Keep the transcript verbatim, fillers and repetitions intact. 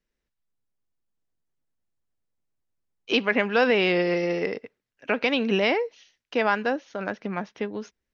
Y por ejemplo, de rock en inglés, ¿qué bandas son las que más te gustan?